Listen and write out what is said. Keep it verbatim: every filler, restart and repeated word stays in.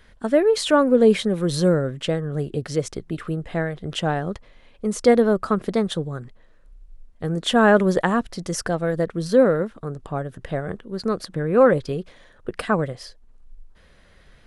A very strong relation of reserve generally existed between parent and child, instead of a confidential one, and the child was apt to discover that reserve on the part of the parent was not superiority, but cowardice.